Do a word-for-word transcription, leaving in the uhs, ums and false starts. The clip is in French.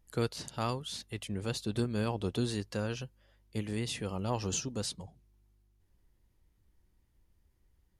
Court House est une vaste demeure de deux étages élevée sur un large soubassement.